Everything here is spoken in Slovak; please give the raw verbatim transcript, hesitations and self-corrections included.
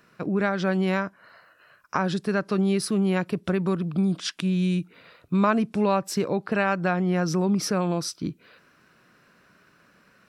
urážania a že teda to nie sú nejaké preborníčky, manipulácie, okrádania, zlomyselnosti.